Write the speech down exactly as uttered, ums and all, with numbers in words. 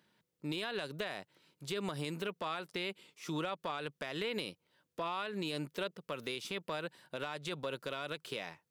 नेहा लगदा ऐ जे महेंद्रपाल ते शूरापाल पैह्‌ले ने पाल नियंत्रत प्रदेशें पर राज्य बरकरार रक्खेआ ऐ।